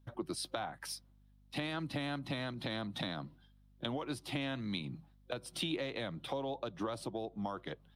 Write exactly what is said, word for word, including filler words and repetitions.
with the SPACs. T A M, T A M, T A M, T A M, T A M. And what does T A M mean? That's T A M, total addressable market.